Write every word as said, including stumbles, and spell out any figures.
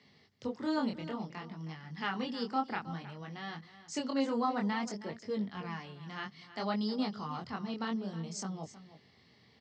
ทุกเรื่องเนี่ยเป็นเรื่องของการทำงานหากไม่ดีก็ปรับใหม่ในวันหน้าซึ่งก็ไม่รู้ว่าวันหน้าจะเกิดขึ้นอะไรนะคะแต่วันนี้เนี่ยขอทำให้บ้านเมืองเนี่ยสงบ